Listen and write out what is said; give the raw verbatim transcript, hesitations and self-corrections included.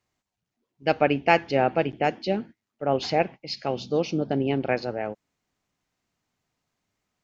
De peritatge a peritatge, però el cert és que els dos no tenien res a veure.